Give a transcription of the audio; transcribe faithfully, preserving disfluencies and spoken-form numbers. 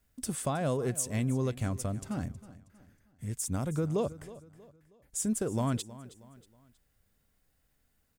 to file its annual accounts on time. It's not a good look. Since it launched